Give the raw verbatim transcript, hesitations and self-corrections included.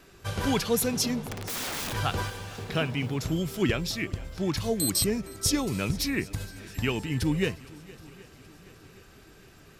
不超三千，看，看病不出阜阳市，不超五千就能治，有病住院。